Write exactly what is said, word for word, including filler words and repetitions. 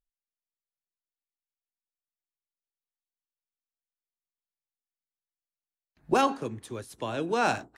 Welcome to Aspire Work.